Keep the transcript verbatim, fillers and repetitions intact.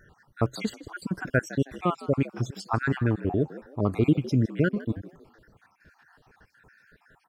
칠십 퍼센트까지 태아 수감이 구십사만여 명으로 어, 내일쯤이면